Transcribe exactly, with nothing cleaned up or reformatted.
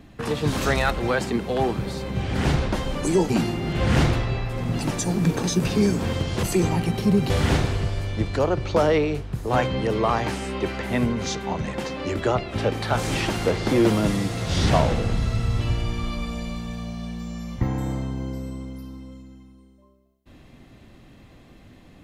Missions bring out the West in all of us. We all in. And it's all because of you. I feel like a kid again. You've got to play like your life depends on it. You've got to touch the human soul.